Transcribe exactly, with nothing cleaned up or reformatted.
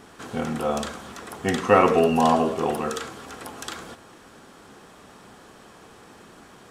and uh, incredible model builder.